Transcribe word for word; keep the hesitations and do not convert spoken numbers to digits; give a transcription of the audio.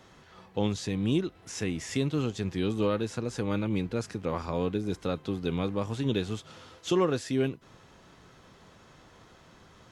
once mil seiscientos ochenta y dos dólares a la semana, mientras que trabajadores de estratos de más bajos ingresos solo reciben